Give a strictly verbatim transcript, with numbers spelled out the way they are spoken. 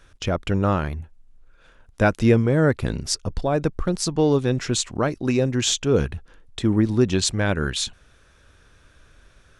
Chapter nine. That the Americans apply the principle of interest rightly understood to religious matters.